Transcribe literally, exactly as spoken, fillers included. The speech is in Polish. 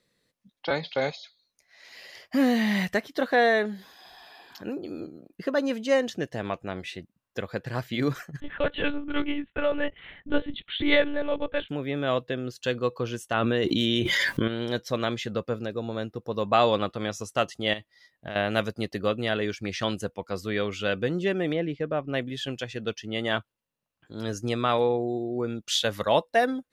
Cześć, cześć. Taki trochę chyba niewdzięczny temat nam się trochę trafił. Chociaż z drugiej strony dosyć przyjemny, no bo też mówimy o tym, z czego korzystamy i co nam się do pewnego momentu podobało. Natomiast ostatnie, nawet nie tygodnie, ale już miesiące pokazują, że będziemy mieli chyba w najbliższym czasie do czynienia z niemałym przewrotem